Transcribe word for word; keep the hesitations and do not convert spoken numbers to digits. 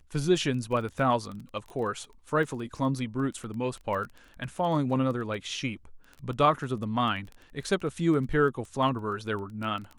Physicians by the thousand, of course, frightfully clumsy brutes for the most part, and following one another like sheep, but doctors of the mind, except a few empirical flounderers there were none.